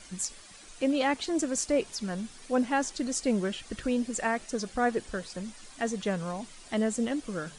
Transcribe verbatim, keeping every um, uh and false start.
In the actions of a statesman, one has to distinguish between his acts as a private person, as a general, and as an emperor.